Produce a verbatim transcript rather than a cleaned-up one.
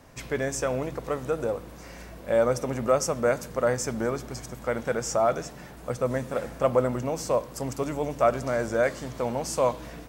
Experiência única para a vida dela. É, nós estamos de braços abertos para recebê-las, pessoas que ficarem interessadas. Nós também tra trabalhamos não só, somos todos voluntários na ESEC, então não só